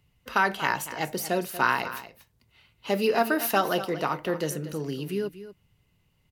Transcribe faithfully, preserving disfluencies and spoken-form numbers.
Podcast, episode five. Have you ever felt like your doctor doesn't believe you?